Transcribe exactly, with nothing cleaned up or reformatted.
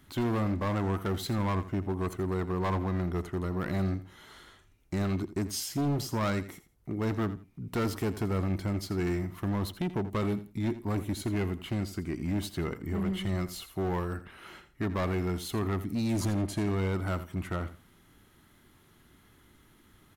Doula and body work, I've seen a lot of people go through labor, a lot of women go through labor, and and it seems like labor does get to that intensity for most people, but it, you, like you said, you have a chance to get used to it. You have mm-hmm. a chance for your body to sort of ease into it, have contract.